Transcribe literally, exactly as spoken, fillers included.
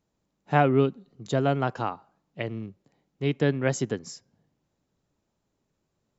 Haig Road, Jalan Lekar and Nathan Residences